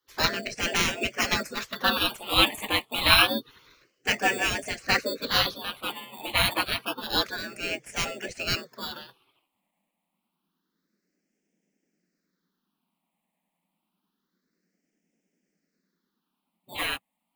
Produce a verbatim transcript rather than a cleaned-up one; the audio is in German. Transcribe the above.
Und ich dann da, wir können uns noch spontan eins und neun ist direkt Milan. Da können wir uns jetzt treffen vielleicht und dann von Milan dann einfach im Auto irgendwie zusammen durch die Gegend kurbeln. Ja.